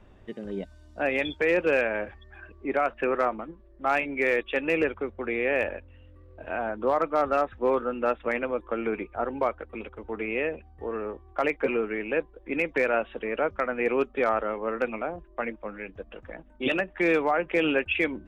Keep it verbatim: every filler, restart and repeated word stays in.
ஐயா. என் பெயர் இரா சிவராமன். நான் இங்கே சென்னையில் இருக்கக்கூடிய துவாரகாதாஸ் கோவர்தன்தாஸ் வைணவ கல்லூரி அரும்பாக்கத்தில் இருக்கக்கூடிய ஒரு கலைக்கல்லூரியில் இணை பேராசிரியராக கடந்த இருபத்தி ஆறு வருடங்களா பணி பண்ணிட்டு இருக்கேன். எனக்கு வாழ்க்கையில் லட்சியம்